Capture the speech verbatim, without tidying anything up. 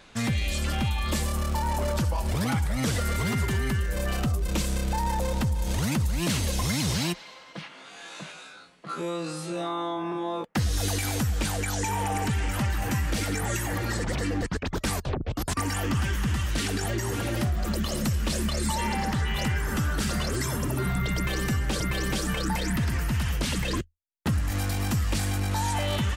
Cause I'm a